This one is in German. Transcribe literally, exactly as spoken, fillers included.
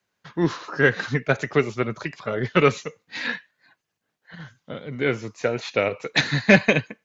Uff, okay. Ich dachte kurz, das wäre eine Trickfrage oder so. Äh, Der Sozialstaat.